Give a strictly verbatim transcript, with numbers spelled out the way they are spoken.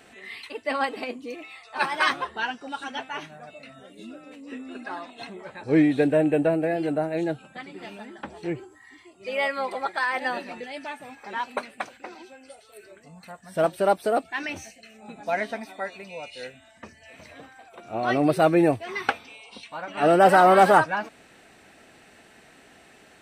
Ito madaji. Parang kumakagat ah. Uy, dandahan, dandahan, dandahan, dandahan. Ayun yan. Uy. Tingnan mo, kumakaano. Sarap, sarap, sarap. Tamis. Parang siyang sparkling water. Oh, anong masabi nyo? Ano lasa, ano lasa?